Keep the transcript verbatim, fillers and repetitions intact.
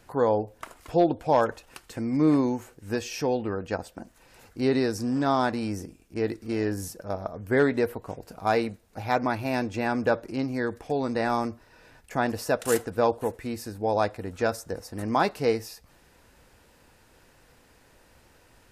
Velcro pulled apart to move this shoulder adjustment. It is not easy. It is uh, very difficult. I had my hand jammed up in here, pulling down, trying to separate the Velcro pieces while I could adjust this. And in my case,